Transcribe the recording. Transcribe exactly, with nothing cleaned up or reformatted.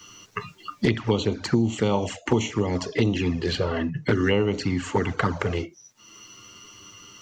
It was a two-valve pushrod engine design, a rarity for the company.